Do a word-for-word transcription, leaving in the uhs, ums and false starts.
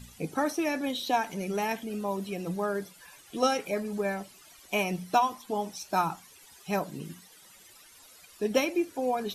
A person has been shot and a laughing emoji and the words blood everywhere and thoughts won't stop. Help me. The day before the